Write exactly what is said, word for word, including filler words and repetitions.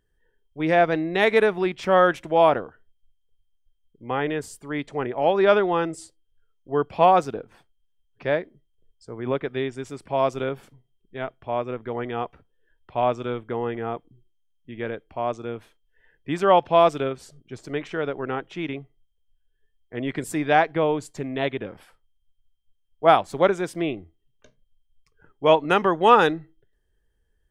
we have a negatively charged water, minus three twenty. All the other ones were positive, okay? So we look at these, this is positive, yeah, positive going up, positive going up, you get it, positive. These are all positives, just to make sure that we're not cheating. And you can see that goes to negative. Wow, so what does this mean? Well, number one,